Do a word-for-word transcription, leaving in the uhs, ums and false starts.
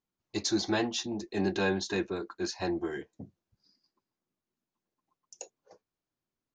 It was mentioned in the Domesday Book as Henbury.